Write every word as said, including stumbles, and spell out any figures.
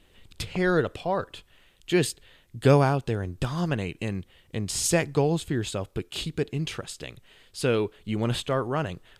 tear it apart. Just go out there and dominate and, and set goals for yourself, but keep it interesting. So you want to start running.